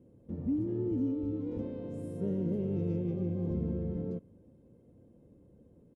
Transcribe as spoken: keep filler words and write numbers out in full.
be saved.